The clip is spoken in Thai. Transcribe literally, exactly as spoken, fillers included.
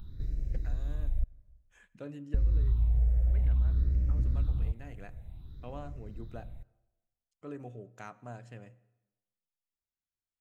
อ่าดอนทินเดียวก็เลยไม่สามารถเอาสมบัติของตัวเองได้อีกแล้วเพราะว่าหัวยุบแล้วก็เลยโมโหกราฟมากใช่ไหม